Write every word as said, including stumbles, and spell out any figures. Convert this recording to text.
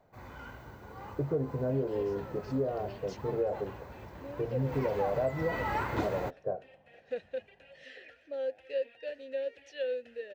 Es originario de Etiopía hasta el sur de África, península de Arabia y Madagascar. 真っ赤っかになっちゃうんで。